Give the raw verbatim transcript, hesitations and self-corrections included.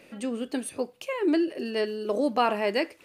تجوزوا تمسحوا كامل الغبار هذاك